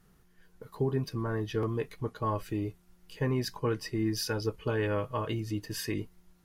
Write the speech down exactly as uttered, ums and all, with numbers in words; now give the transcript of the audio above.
According to manager Mick McCarthy, Kenny's qualities as a player are easy to see.